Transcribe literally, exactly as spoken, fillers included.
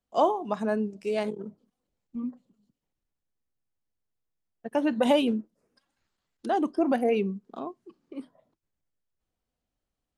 اه، ما احنا نج- يعني. مم. دكاترة بهايم. لا، دكتور بهايم اه.